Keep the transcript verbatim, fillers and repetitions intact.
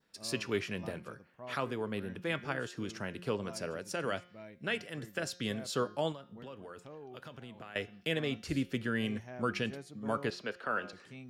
situation in Denver, how they were made into vampires, who was trying to kill them, et cetera, et cetera. Knight and Thespian, Sir Allnut Bloodworth, accompanied by anime titty figurine merchant Marcus Smith Kearns,